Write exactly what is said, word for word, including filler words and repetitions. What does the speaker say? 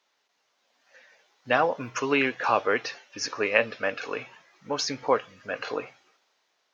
Now I'm fully recovered, physically and mentally, most important mentally.